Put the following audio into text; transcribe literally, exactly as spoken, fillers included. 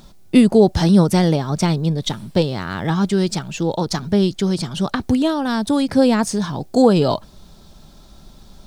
遇过朋友在聊家里面的长辈啊，然后就会讲说哦，长辈就会讲说啊，不要啦，做一颗牙齿好贵哦。